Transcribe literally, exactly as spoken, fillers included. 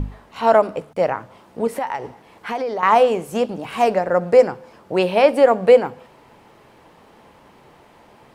حرم الترعه وسأل هل اللي عايز يبني حاجه لربنا ويهادي ربنا